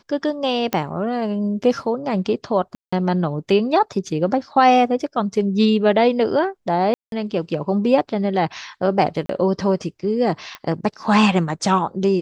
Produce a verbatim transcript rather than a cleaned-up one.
cứ cứ nghe bảo là cái khối ngành kỹ thuật mà, mà nổi tiếng nhất thì chỉ có Bách Khoa thôi chứ còn trường gì vào đây nữa đấy, nên kiểu kiểu không biết cho nên là ở bạn thì ôi thôi thì cứ ờ, Bách Khoa rồi mà chọn đi.